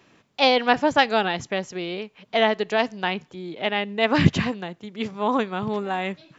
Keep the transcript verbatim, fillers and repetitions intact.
and my first time go on the expressway and I had to drive ninety and I never drive ninety before in my whole life